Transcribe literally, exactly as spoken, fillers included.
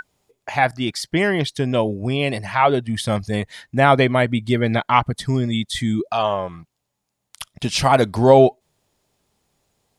have the experience to know when and how to do something, now they might be given the opportunity to um to try to grow